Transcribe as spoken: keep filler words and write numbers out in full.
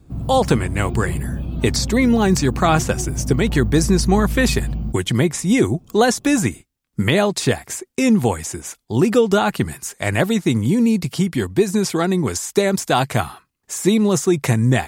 Ultimate no-brainer. It streamlines your processes to make your business more efficient, which makes you less busy. Mail checks, invoices, legal documents, and everything you need to keep your business running with Stamps dot com. Seamlessly connect